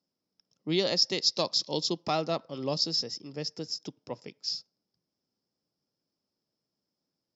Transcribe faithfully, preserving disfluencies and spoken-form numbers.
Real estate stocks also piled up on losses as investors took profits.